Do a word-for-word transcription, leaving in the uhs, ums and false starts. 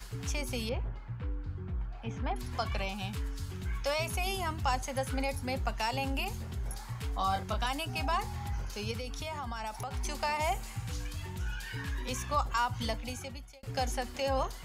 अच्छे से ये इसमें पक रहे हैं। तो ऐसे ही हम पाँच से दस मिनट में पका लेंगे। और पकाने के बाद तो ये देखिए हमारा पक चुका है। इसको आप लकड़ी से भी चेक कर सकते हो।